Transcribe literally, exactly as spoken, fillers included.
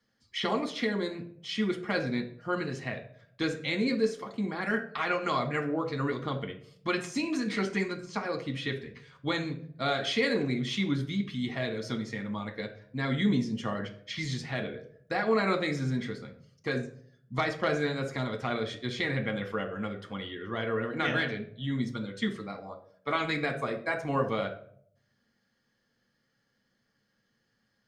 Sean was chairman, she was president, Herman is head. Does any of this fucking matter? I don't know. I've never worked in a real company. But it seems interesting that the title keeps shifting. When uh, Shannon leaves, she was V P head of Sony Santa Monica. Now Yumi's in charge. She's just head of it. That one I don't think is as interesting. Because vice president, that's kind of a title. Shannon had been there forever, another twenty years, right? Or whatever. Now, yeah. Granted, Yumi's been there too for that long. But I don't think that's like, that's more of a